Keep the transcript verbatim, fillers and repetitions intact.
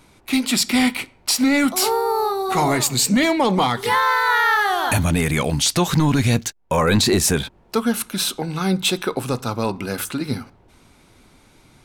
Kindjes, kijk, het sneeuwt. Oh. Ga eens een sneeuwman maken. Ja! En wanneer je ons toch nodig hebt, Orange is er. Toch even online checken of dat daar wel blijft liggen.